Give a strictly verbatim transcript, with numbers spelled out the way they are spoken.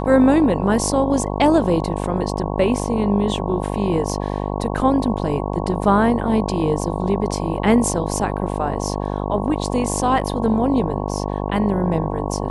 For a moment, my soul was elevated from its debasing and miserable fears to contemplate the divine ideas of liberty and self-sacrifice, of which these sites were the monuments and the remembrances.